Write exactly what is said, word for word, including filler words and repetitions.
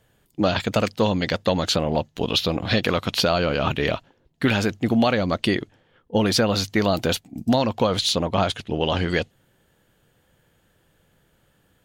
Mä ehkä tarvitsen tuohon, mikä Tomek sanoi loppuun tuosta henkilökohtaisen ajojahdin. Ja kyllähän se niin kuin Marjamäki oli sellaisessa tilanteessa, Mauno Koivisto sanoi kahdeksankymmentäluvulla hyvin, että